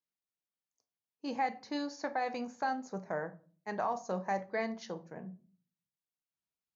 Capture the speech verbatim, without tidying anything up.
He had two surviving sons with her and also had grandchildren.